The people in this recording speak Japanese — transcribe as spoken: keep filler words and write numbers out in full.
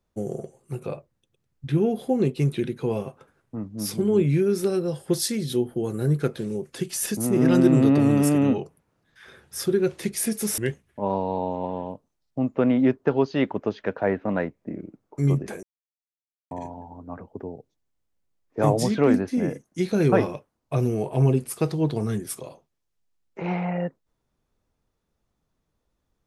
もうなんか、両方の意見というよりかは、うん、うん、そのうん、ユーザーが欲しい情報は何かというのを適う切に選んでるんだと思うんですけん。うーん。ど、それが適切すね、ああ、本当に言ってほしいことしか返さないっていうことです。みたいああ、なるほど。いや、な。面白いですね。ジーピーティー 以外はい。は、あの、あまり使ったことはないんですか？えーっ